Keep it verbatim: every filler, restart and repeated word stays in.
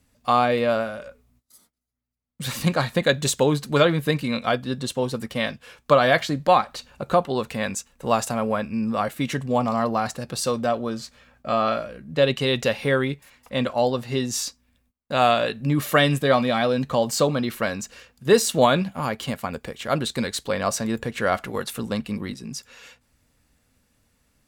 I uh, I think I think I disposed without even thinking. I did dispose of the can, but I actually bought a couple of cans the last time I went, and I featured one on our last episode that was uh, dedicated to Harry and all of his uh, new friends there on the island, called So Many Friends. This one, oh, I can't find the picture. I'm just gonna explain. I'll send you the picture afterwards for linking reasons.